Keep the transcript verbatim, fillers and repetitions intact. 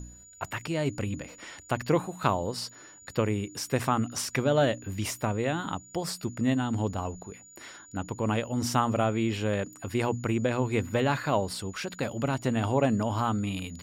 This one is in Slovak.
A taký aj príbeh. Tak trochu chaos, ktorý Stefan skvele vystavia a postupne nám ho dávkuje. Napokon aj on sám vraví, že v jeho príbehoch je veľa chaosu, všetko je obrátené hore nohami,